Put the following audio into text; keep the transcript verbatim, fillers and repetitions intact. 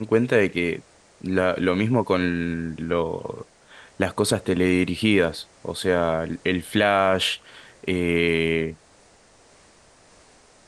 en cuenta de que la- lo mismo con lo, las cosas teledirigidas, o sea, el el Flash, eh,